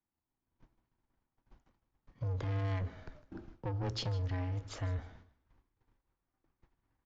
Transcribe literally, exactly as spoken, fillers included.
Да, очень нравится.